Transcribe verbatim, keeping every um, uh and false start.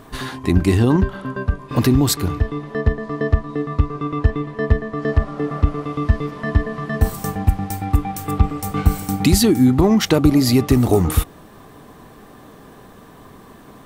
dem Gehirn und den Muskeln. Diese Übung stabilisiert den Rumpf.